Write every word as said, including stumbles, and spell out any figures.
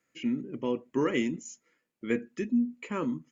about brains that didn't come